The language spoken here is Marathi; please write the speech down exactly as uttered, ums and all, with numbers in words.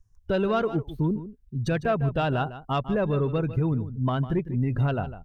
तलवार उपसून जटाभूताला आपल्या बरोबर घेऊन मांत्रिक निघाला.